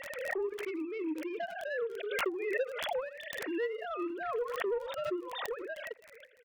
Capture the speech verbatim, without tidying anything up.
Wyt ti'n mynd i ysgwydd? Neu am nawr?